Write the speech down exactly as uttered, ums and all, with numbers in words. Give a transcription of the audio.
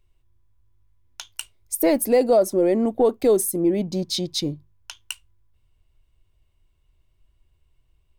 Steeti Lagos nwere nnukwu oke osimiri dị iche iche.